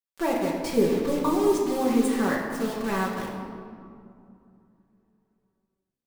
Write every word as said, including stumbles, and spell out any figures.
Frederick, too, who always bore his hurt so proudly.